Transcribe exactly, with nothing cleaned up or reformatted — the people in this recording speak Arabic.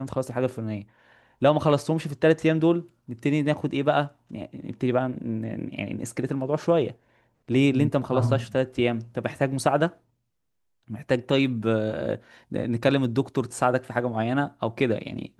انت خلصت الحاجه الفلانيه. لو ما خلصتهمش في الثلاث ايام دول، نبتدي ناخد ايه بقى، يعني نبتدي بقى ن- يعني نسكليت الموضوع شويه. ليه اللي انت ما خلصتهاش في فاهم. ثلاث ايام؟ انت محتاج مساعده، محتاج طيب آه، نكلم الدكتور تساعدك في حاجه معينه او كده يعني.